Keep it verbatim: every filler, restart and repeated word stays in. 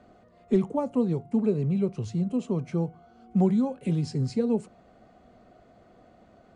El cuatro de octubre de mil ochocientos ocho murió el licenciado